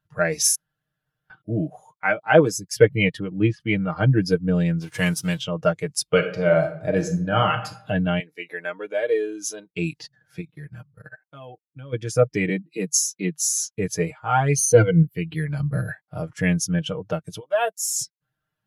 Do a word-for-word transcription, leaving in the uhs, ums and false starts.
price. Ooh, I, I was expecting it to at least be in the hundreds of millions of transdimensional ducats, but uh, that is not a nine-figure number. That is an eight-figure number. Oh no, it just updated. It's it's it's a high seven-figure number of transdimensional ducats. Well, that's